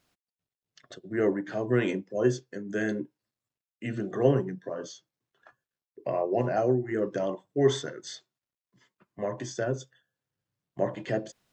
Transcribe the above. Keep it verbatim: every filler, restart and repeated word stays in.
we are recovering in price and then even growing in price. Uh, one hour we are down four cents. Market stats, market cap